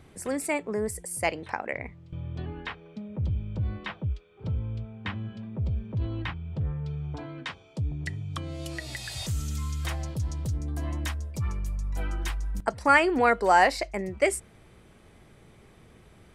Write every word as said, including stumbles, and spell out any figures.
Translucent Loose Setting Powder. Applying more blush, and this